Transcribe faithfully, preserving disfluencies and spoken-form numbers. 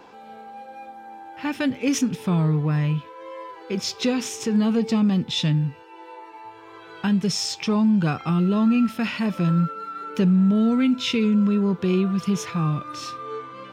Heaven isn't far away. It's just another dimension. And the stronger our longing for heaven, the more in tune we will be with his heart.